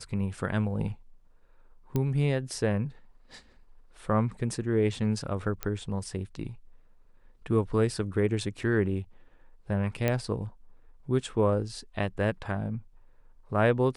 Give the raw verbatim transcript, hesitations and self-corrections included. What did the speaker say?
Tuscany for Emily, whom he had sent from considerations of her personal safety to a place of greater security than a castle, which was, at that time, liable